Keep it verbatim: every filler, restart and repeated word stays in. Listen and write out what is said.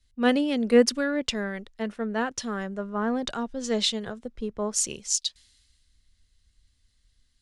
Money and goods were returned, and from that time the violent opposition of the people ceased.